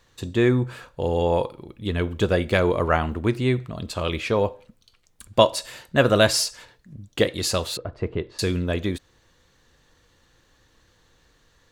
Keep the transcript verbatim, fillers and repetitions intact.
to do, or, you know, do they go around with you? Not entirely sure. But nevertheless, get yourself a ticket soon. They do